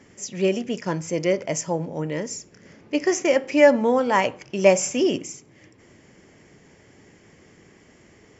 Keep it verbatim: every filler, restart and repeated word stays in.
really be considered as homeowners because they appear more like lessees.